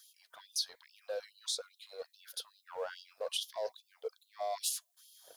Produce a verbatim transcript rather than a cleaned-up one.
you've got to, but you know you're so keen, you've done your own, not just Falcon, but Garth,